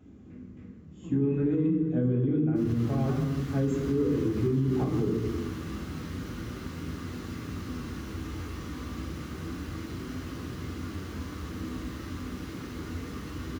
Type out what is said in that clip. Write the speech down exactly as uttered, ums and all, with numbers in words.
Shunley Avenue Nanfa High School and Green Park Road.